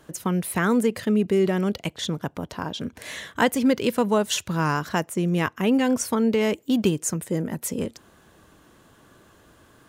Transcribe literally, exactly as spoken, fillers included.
von Fernsehkrimibildern und Actionreportagen. Als ich mit Eva Wolf sprach, hat sie mir eingangs von der Idee zum Film erzählt.